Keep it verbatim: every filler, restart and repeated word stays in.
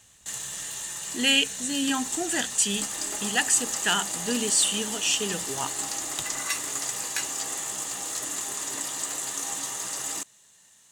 Les ayant convertis, il accepta de les suivre chez le roi.